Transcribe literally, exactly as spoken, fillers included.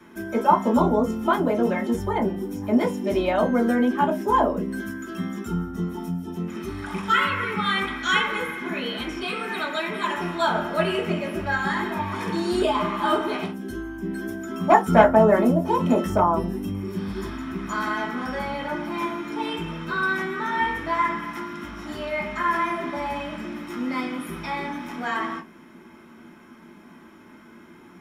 It's Aquamobile's fun way to learn to swim. In this video, we're learning how to float. Hi everyone, I'm Miss Bree, and today we're going to learn how to float. What do you think, Isabella? Yeah, okay. Let's start by learning the pancake song. I'm a little pancake on my back. Here I lay, nice and flat.